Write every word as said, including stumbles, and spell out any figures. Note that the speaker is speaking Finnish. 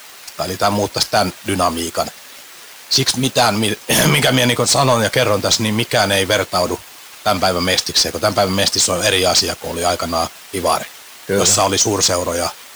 Eli tämä muuttaisi tämän dynamiikan. Siksi mitään, minkä minä niin sanon ja kerron tässä, niin mikään ei vertaudu tämän päivän mestikseen, kun tämän päivän mestis on eri asia kuin oli aikanaan Ivari, Kyllä. jossa oli suurseuroja